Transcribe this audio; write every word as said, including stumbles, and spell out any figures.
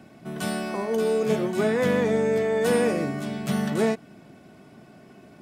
Oh, little way.